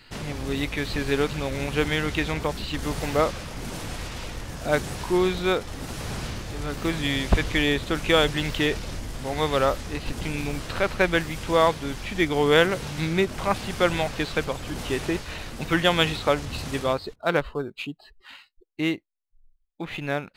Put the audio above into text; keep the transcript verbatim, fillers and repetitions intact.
Et vous voyez que ces zélotes n'auront jamais eu l'occasion de participer au combat à cause, à cause du fait que les stalkers aient blinké. Bon bah voilà, et c'est une donc très très belle victoire de Tudegroel, mais principalement orchestrée par Tud, qui a été, on peut le dire, magistral, vu qu'il s'est débarrassé à la fois de cheat, et au final